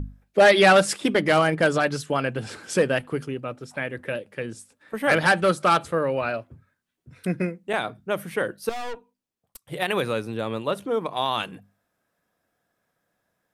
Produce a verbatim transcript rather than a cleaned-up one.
But yeah, let's keep it going because I just wanted to say that quickly about the Snyder Cut because sure. I've had those thoughts for a while. Yeah, no, for sure. So anyways, ladies and gentlemen, let's move on